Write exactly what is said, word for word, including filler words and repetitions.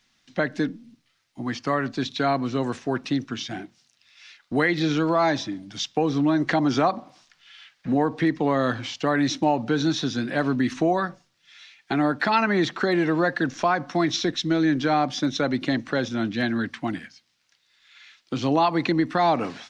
Expected when we started this job was over fourteen percent. Wages are rising. Disposable income is up. More people are starting small businesses than ever before. And our economy has created a record five point six million jobs since I became president on January twentieth. There's a lot we can be proud of.